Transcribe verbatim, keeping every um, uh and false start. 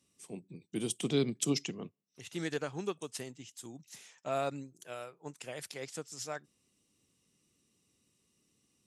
gefunden. Würdest du dem zustimmen? Ich stimme dir da hundertprozentig zu ähm, äh, und greife gleich sozusagen